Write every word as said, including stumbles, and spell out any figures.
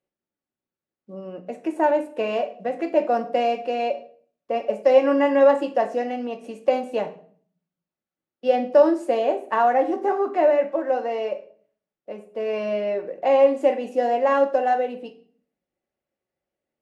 Mm, es que, ¿sabes qué? ¿Ves que te conté que te estoy en una nueva situación en mi existencia? Y entonces, ahora yo tengo que ver por lo de, este, el servicio del auto, la verificación